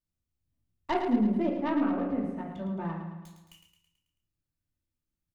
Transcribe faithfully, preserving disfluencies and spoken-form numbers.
Azumi zai kama watan Satumba.